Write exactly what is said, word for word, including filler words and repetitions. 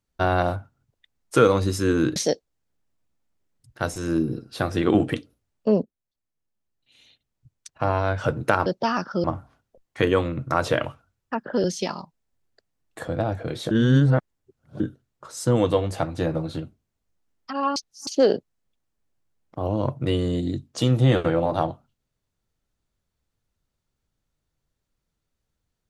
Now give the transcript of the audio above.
啊，这个东西是是，它是像是一个物品，嗯，它很大的大颗吗？可以用拿起来吗？大颗小，可大可小，是它是生活中常见的东西。它是哦，你今天有用到它吗？